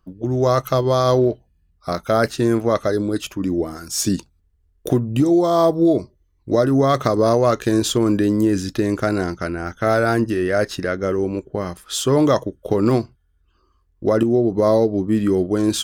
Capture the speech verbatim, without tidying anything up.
waggulu w'akabaawo aka kyenvu akalimu ekituli wansi. Ku ddyo waabwo waliwo akabaawo ak'ensonda ennya ezitenkanankana aka langi eya kiragala omukwafu, so nga ku kkono waliwo obubaawo bubiri obw'ensonda